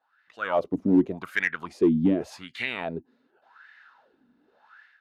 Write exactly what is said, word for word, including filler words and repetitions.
playoffs before we can definitively say, yes, he can.